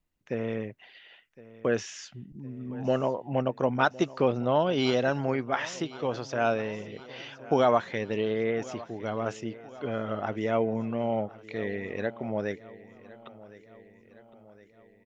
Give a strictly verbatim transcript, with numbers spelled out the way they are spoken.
este, pues, mono monocromáticos, ¿no? Y eran muy básicos, o sea, de jugaba ajedrez y jugaba así, ah, había uno que era como de